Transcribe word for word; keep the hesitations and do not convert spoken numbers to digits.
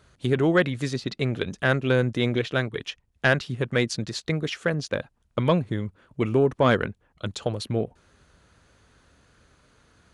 He had already visited England and learned the English language, and he had made some distinguished friends there, among whom were Lord Byron and Thomas More.